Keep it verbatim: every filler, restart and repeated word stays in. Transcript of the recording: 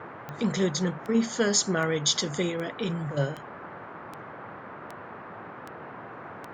including a brief first marriage to Vera Inber.